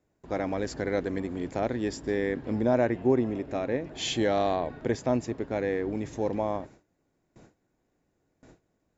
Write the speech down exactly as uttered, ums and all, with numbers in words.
care am ales cariera de medic militar este îmbinarea rigorii militare și a prestanței pe care uniforma